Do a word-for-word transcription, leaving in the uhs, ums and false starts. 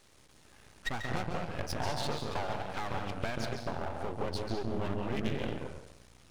Trifecta has also called college basketball for Westwood One Radio.